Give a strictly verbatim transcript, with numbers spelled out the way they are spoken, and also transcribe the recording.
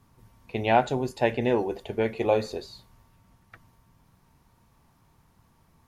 Kenyatta was taken ill with tuberculosis.